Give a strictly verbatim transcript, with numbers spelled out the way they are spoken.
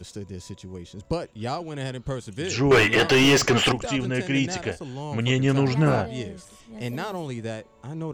Джой, это и есть конструктивная критика. Мне не нужна.